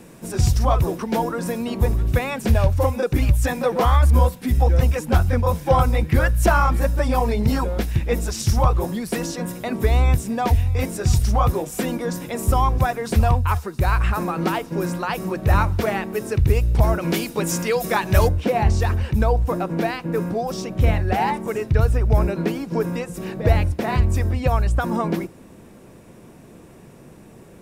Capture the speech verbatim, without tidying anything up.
It's a struggle, promoters and even fans know from the beats and the rhymes. Most people think it's nothing but fun and good times if they only knew. It's a struggle, musicians and bands know it's a struggle. Singers and songwriters know. I forgot how my life was like without rap. It's a big part of me but still got no cash. I know for a fact the bullshit can't last, but it doesn't want to leave with its bags packed. To be honest, I'm hungry.